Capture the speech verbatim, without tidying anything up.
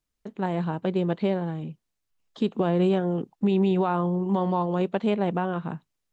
อะไรอะคะไปเรียนประเทศอะไรคิดไว้หรือยังมีมีวางมองมองไว้ประเทศอะไรบ้างอะคะ